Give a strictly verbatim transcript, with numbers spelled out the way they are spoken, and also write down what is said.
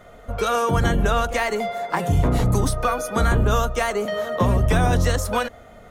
Good when I look at it, I get goosebumps when I look at it. Oh, girl, just wanna